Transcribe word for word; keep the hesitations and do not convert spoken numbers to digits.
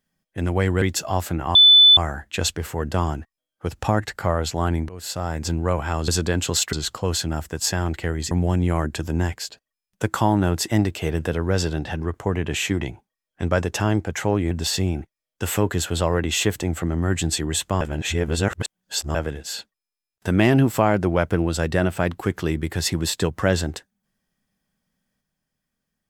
in the way retreats often are just before dawn, with parked cars lining both sides and row houses. Residential streets close enough that sound carries from one yard to the next. The call notes indicated that a resident had reported a shooting, and by the time patrol viewed the scene, the focus was already shifting from emergency response to evidence. The man who fired the weapon was identified quickly because he was still present.